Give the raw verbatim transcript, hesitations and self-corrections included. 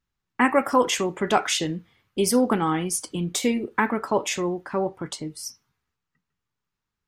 Agricultural production is organised in two agricultural cooperatives.